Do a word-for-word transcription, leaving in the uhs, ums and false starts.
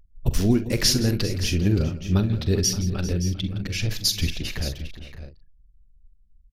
Obwohl exzellenter Ingenieur, mangelte es ihm an der nötigen Geschäftstüchtigkeit.